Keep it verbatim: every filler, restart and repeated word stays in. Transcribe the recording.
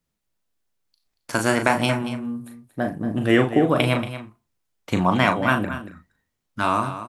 Thật ra thì bạn em bạn bạn người yêu cũ của em thì món nào cũng ăn được. Đó.